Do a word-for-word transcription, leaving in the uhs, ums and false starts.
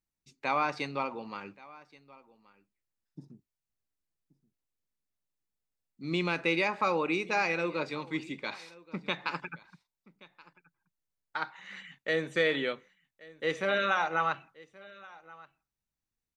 Estaba haciendo algo mal. Estaba haciendo algo mal. Mi materia favorita era educación física. En serio. Esa era la, la más. Esa era la, la más.